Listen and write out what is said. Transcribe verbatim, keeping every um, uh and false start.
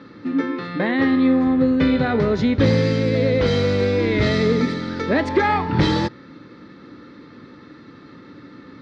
Man, you won't believe how well she bakes. Let's go!